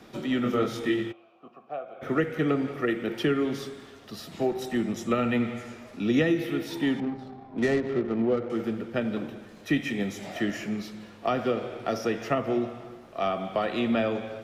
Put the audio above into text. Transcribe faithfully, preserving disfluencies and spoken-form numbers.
At the university, who prepare the curriculum, create materials to support students' learning, liaise with students, liaise with and work with independent teaching institutions, either as they travel um, by email